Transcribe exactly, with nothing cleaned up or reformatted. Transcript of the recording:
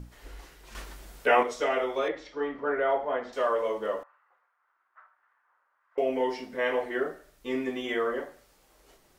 Down the side of the leg, screen printed Alpine Star logo. Full motion panel here in the knee area.